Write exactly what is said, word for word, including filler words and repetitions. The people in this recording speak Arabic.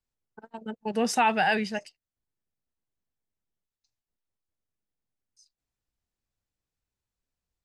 آه، الموضوع صعب قوي شكله.